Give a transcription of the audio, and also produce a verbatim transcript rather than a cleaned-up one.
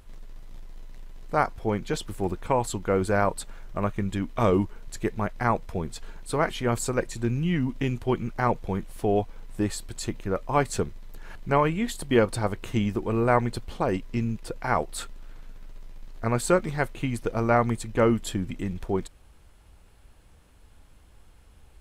that point just before the castle goes out, and I can do O to get my out point. So actually I've selected a new in point and out point for this particular item. Now I used to be able to have a key that would allow me to play in to out, and I certainly have keys that allow me to go to the in point